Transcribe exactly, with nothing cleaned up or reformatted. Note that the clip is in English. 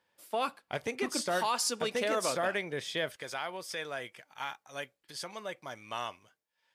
fuck. I think Who it's could start, possibly I think care it's about starting that? to shift because I will say, like, I, like someone like my mom,